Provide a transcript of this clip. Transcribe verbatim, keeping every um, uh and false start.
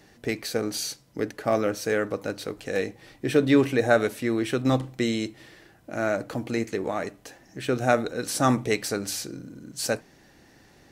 pixels with colors here, but that's okay. You should usually have a few. You should not be uh, completely white. You should have uh, some pixels set.